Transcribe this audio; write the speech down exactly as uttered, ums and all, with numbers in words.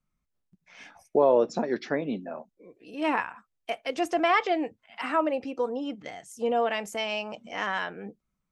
Well, it's not your training though. Yeah. Just imagine how many people need this. You know what I'm saying? Um,